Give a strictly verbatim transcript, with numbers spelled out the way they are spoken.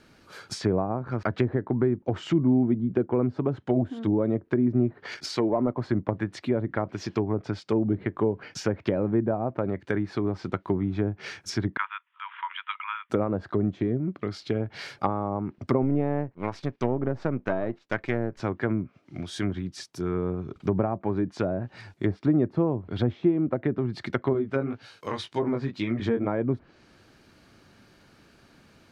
silách a těch jakoby osudů vidíte kolem sebe spoustu hmm. a některý z nich jsou vám jako sympatický a říkáte si, touhle cestou bych jako se chtěl vydat, a některý jsou zase takový, že si říkáte, doufám, že takhle teda neskončím prostě. A pro mě vlastně to, kde jsem teď, tak je celkem, musím říct, dobrá pozice. Jestli něco řeším, tak je to vždycky takový ten rozpor mezi tím, že na jednu